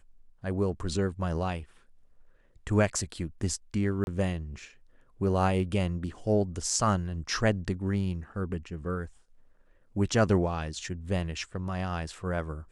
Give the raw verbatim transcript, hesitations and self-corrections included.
I will preserve my life. To execute this dear revenge, will I again behold the sun and tread the green herbage of earth, which otherwise should vanish from my eyes forever.